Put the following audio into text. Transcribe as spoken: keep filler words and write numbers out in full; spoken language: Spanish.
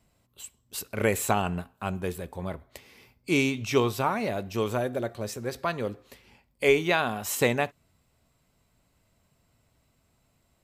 rezan antes de comer. Y Josiah, Josiah de la clase de español, ella cena